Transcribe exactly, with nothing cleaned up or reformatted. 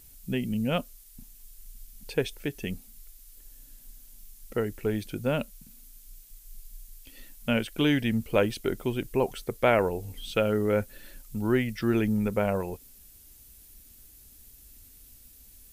neatening up, test fitting. Very pleased with that. Now it's glued in place, but of course it blocks the barrel, so uh, I'm re-drilling the barrel.